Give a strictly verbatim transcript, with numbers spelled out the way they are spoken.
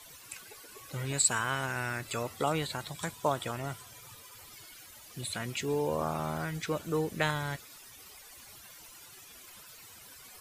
rồi xã cho plau giờ xã thông khách bò cho nữa sản chúa chúa đô đa